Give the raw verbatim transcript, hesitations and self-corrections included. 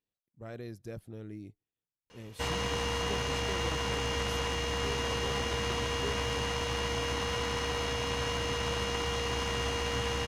Bridie is definitely, and she,